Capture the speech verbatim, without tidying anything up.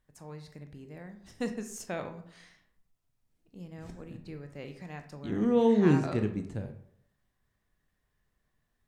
it's always going to be there. So, you know, what do you do with it? You kind of have to learn. You're always going to be tired.